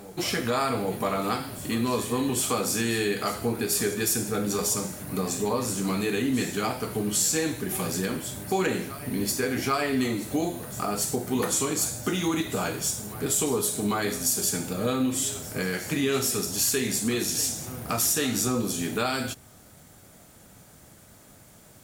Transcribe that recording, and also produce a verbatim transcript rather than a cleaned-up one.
Chegaram ao Paraná e nós vamos fazer acontecer a descentralização das doses de maneira imediata, como sempre fazemos. Porém, o Ministério já elencou as populações prioritárias. Pessoas com mais de sessenta anos, é, crianças de seis meses a seis anos de idade.